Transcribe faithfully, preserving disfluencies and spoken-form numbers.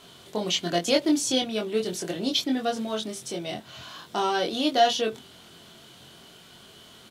помощь многодетным семьям, людям с ограниченными возможностями и даже